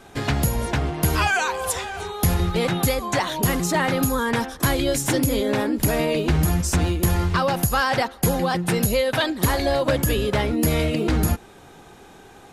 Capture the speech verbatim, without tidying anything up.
I used to kneel and pray. See, our Father who art in heaven, hallowed be thy name.